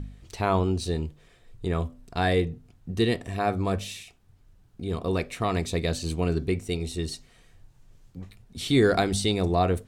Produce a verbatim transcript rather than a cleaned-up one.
towns, and, you know, I didn't have much, you know, electronics, I guess, is one of the big things. Is here I'm seeing a lot of